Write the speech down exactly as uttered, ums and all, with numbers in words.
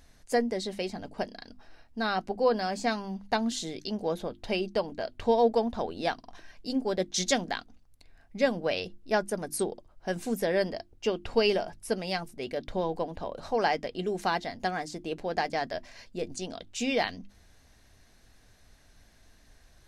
真的是非常的困难。那不过呢，像当时英国所推动的脱欧公投一样，英国的执政党认为要这么做，很负责任的就推了这么样子的一个脱欧公投。后来的一路发展当然是跌破大家的眼镜哦，居然